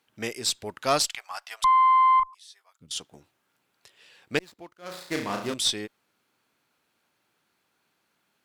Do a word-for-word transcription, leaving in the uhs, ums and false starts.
मैं इस पॉडकास्ट के माध्यम से सेवा कर सकूं। मैं इस पॉडकास्ट के माध्यम से